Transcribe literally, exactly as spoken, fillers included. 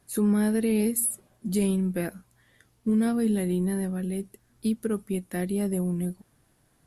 Su madre es Jane Bell, una bailarina de ballet y propietaria de un negocio.